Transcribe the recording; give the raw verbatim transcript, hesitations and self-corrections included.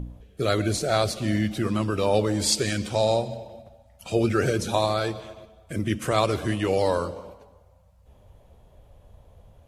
that I would just ask you to remember to always stand tall, hold your heads high, and be proud of who you are.